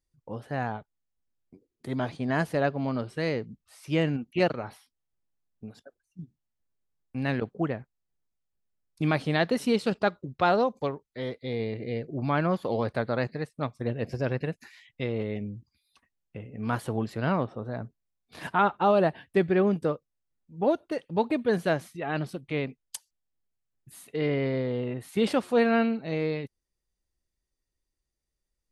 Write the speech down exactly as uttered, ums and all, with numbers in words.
O sea, ¿te imaginas? Era como, no sé, cien tierras. No sé, una locura. Imagínate si eso está ocupado por eh, eh, eh, humanos o extraterrestres, no, serían extraterrestres eh, eh, más evolucionados. O sea. Ah, ahora, te pregunto, ¿vos, te- vos qué pensás? Si- ah, no sé, que eh, si ellos fueran, eh,